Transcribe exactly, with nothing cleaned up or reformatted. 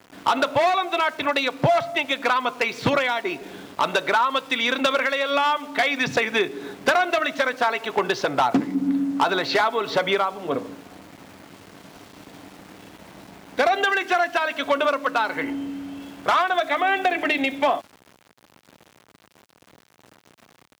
அந்த போலந்து நாட்டினுடைய போஸ்டிங் கிராமத்தை சூறையாடி அந்த கிராமத்தில் இருந்தவர்களை எல்லாம் கைது செய்து திறந்தவெளி சிறைச்சாலைக்கு கொண்டு சென்றார்கள். அதுல ஷியாமுல் ஷபீராவும் வரும். திறந்தவெளி சிறைச்சாலைக்கு கொண்டு வரப்பட்டார்கள். ராணுவ கமாண்டர் இப்படி நிற்போம்.